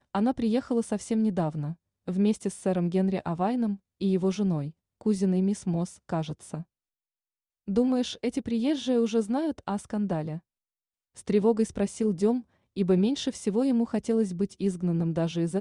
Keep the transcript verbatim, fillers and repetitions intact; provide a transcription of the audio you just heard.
Она приехала совсем недавно, вместе с сэром Генри Овайном и его женой, кузиной мисс Мосс, кажется. «Думаешь, эти приезжие уже знают о скандале?» С тревогой спросил Дем, ибо меньше всего ему хотелось быть изгнанным даже из